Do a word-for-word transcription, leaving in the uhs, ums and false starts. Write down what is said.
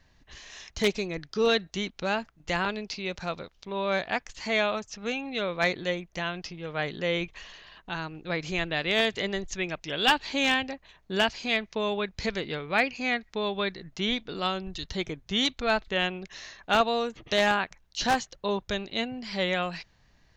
Taking a good deep breath down into your pelvic floor. Exhale, swing your right leg down to your right leg, um, right hand that is, and then swing up your left hand, left hand forward, pivot your right hand forward, deep lunge. Take a deep breath in, elbows back, chest open, inhale.